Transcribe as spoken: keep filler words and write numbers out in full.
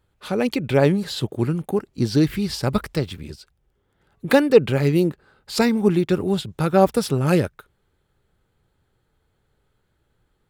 حالانکہ ڈرائیونگ سکولن کوٚر اضٲفی سبق تجویز، گندٕ ڈرائیونگ سایمولیٹر اوس بغاوتس لایق۔